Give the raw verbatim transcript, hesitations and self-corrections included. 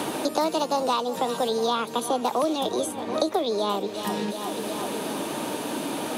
Ito talagang galing from Korea kasi the owner is a Korean.